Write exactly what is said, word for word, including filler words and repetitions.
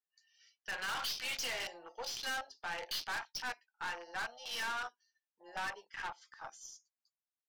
Danach spielte er in Russland bei Spartak Alanya Wladikawkas.